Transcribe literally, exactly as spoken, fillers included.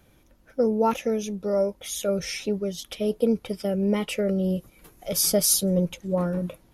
Her waters broke, so she was taken to the maternity assessment ward.